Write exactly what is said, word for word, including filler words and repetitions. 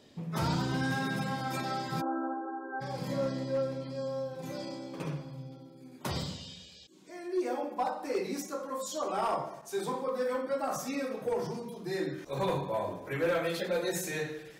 Ele é um baterista profissional. Vocês vão poder ver um pedacinho do conjunto dele. Ô, Paulo, primeiramente agradecer